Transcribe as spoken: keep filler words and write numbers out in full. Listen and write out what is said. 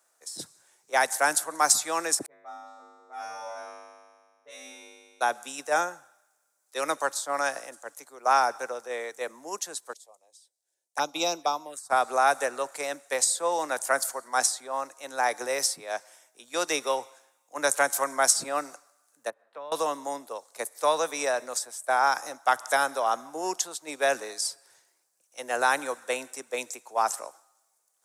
Eso. Y hay transformaciones que van de la vida de una persona en particular, pero de, de muchas personas. También vamos a hablar de lo que empezó una transformación en la iglesia. Y yo digo, una transformación de todo el mundo, que todavía nos está impactando a muchos niveles en el año veinte veinticuatro.